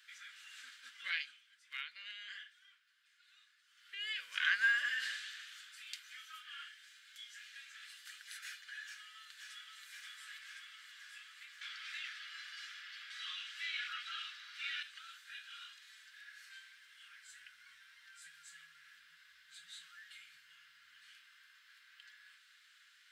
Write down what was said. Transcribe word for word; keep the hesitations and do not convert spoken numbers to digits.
喂，玩啦！玩啦！